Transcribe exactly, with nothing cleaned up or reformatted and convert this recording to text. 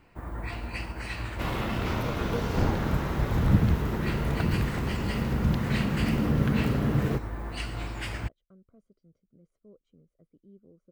Unprecedented misfortunes as the evils of